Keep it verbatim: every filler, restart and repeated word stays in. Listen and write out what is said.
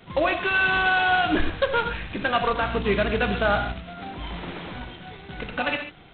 Awaken! Kita nggak perlu takut sih, karena kita bisa, kita, karena kita